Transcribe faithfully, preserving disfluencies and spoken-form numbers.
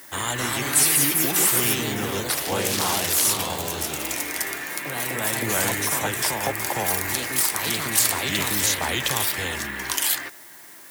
Alle gibt's viel aufregendere Träume als zu Hause. Für ein kaltes Popcorn, jeden zweiter pennen.